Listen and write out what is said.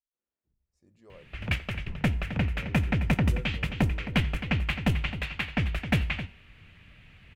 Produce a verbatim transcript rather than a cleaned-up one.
C'est dur à dire.